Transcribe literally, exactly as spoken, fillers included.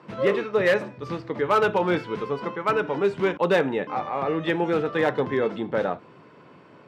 Wiecie co to jest? To są skopiowane pomysły, to są skopiowane pomysły ode mnie. A, a ludzie mówią, że to ja kopiuję od Gimpera.